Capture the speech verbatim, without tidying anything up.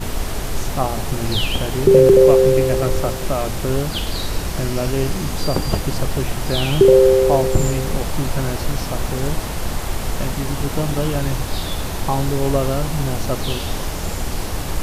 Estado Universitário, dentro do Parque de Arrasatata, Enleri satış satış edən altı min otuz dənəsini satır. Yəni biz buradan da yəni anlıq olaraq nə satır?